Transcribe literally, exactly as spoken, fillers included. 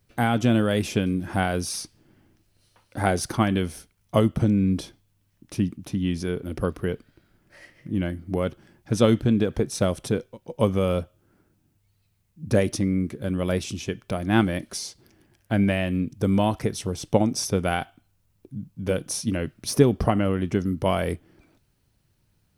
our generation has has kind of opened, to to use an appropriate, you know, word, has opened up itself to other dating and relationship dynamics, and then the market's response to that, that's, you know, still primarily driven by